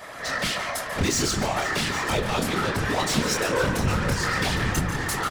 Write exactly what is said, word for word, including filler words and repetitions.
This is why I argue that once you stand up